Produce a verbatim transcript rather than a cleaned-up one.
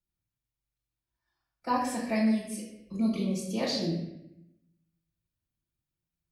Как сохранить внутренний стержень